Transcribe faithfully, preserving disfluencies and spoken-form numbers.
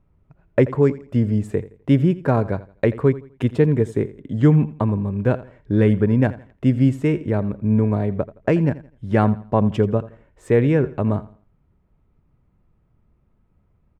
ꯑꯩꯈꯣꯏ ꯇꯤ.ꯚꯤ.ꯁꯦ T V ꯀꯥꯒ ꯑꯩꯈꯣꯏ ꯀꯤꯠꯆꯟꯒꯁꯦ ꯌꯨꯝ ꯑꯃꯃꯝꯗ ꯂꯩꯕꯅꯤꯅ ꯇꯤ ꯚꯤꯁꯦ ꯌꯥꯝ ꯅꯨꯡꯉꯥꯏꯕ ꯑꯩꯅ ꯌꯥꯝ ꯄꯥꯝꯖꯕ ꯁꯦꯔꯤꯌꯦꯜ ꯑꯃ